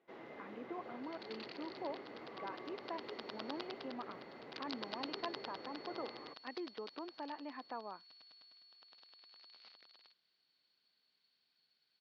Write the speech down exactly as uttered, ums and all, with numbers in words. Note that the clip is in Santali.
ᱟᱞᱮ ᱫᱚ ᱟᱢᱟᱜ ᱟᱹᱭᱠᱟᱹᱣ ᱠᱚ ᱜᱟᱹᱦᱤᱨ ᱥᱟᱹᱦᱤᱡ ᱵᱚᱨᱱᱚᱱ ᱞᱮ ᱮᱢᱟᱜᱼᱟ ᱟᱨ ᱱᱚᱶᱟ ᱞᱮᱠᱟᱱ ᱥᱟᱛᱟᱢ ᱠᱚᱫᱚ ᱟᱹᱰᱤ ᱡᱚᱛᱚᱱ ᱥᱟᱞᱟᱜ ᱞᱮ ᱦᱟᱛᱟᱣᱟ ᱾